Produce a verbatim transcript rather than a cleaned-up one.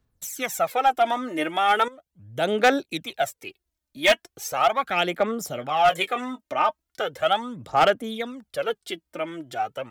अस्य सफलतमं निर्माणं दङ्गल् इति अस्ति, यत् सार्वकालिकं सर्वाधिकं प्राप्तधनं भारतीयं चलच्चित्रं जातम्।